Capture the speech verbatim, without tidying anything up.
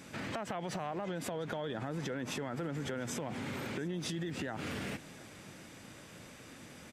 大差不差，那边稍微高一点，还是九点七万，这边是九点四万，人均 G D P 啊。